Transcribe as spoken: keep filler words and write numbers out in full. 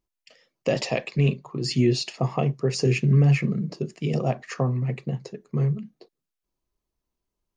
Their technique was used for high precision measurement of the electromagnetic moment.